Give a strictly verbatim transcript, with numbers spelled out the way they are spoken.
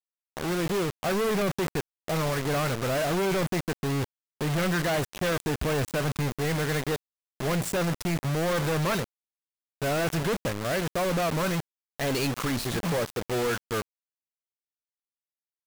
I really do. I really don't think that, I don't want to get on it, but I, I really don't think that the, the younger guys care if they play a seventeenth game. They're going to get one seventeenth more of their money. So that's a good thing, right? It's all about money. And increases across the board for